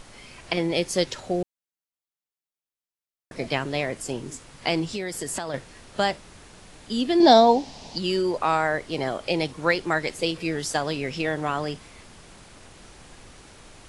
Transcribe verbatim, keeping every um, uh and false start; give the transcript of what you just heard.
and it's a total down there, it seems. And here's the seller. But even though you are, you know, in a great market, say if you're a seller, you're here in Raleigh,